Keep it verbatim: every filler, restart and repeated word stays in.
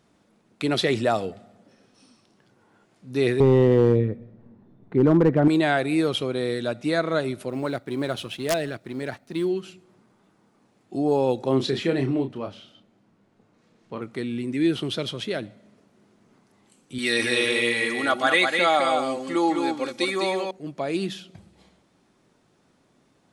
que no sea aislado. Desde que el hombre camina erguido sobre la tierra y formó las primeras sociedades, las primeras tribus, hubo concesiones mutuas, porque el individuo es un ser social. Y desde una pareja, un club deportivo, un país,